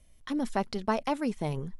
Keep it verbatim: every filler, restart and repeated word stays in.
I'm affected by everything.